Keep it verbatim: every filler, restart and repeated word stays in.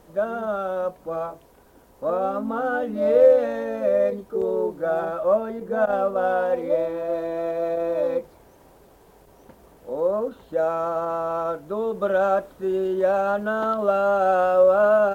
Gapa помаленьку ой говорить. О, сяду, братцы, я на лавочку.